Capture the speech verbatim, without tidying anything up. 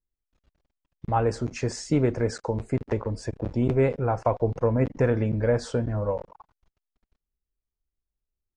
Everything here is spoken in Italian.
Ma le successive tre sconfitte consecutive la fa compromettere l'ingresso in Europa.